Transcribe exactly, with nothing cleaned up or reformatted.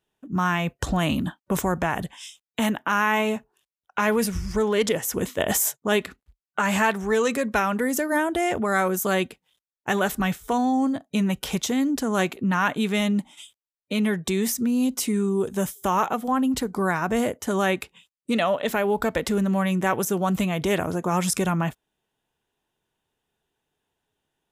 my plane before bed. And I, I was religious with this. Like, I had really good boundaries around it where I was like, I left my phone in the kitchen to like not even introduce me to the thought of wanting to grab it, to like, you know, if I woke up at two in the morning, that was the one thing I did. I was like, well, I'll just get on my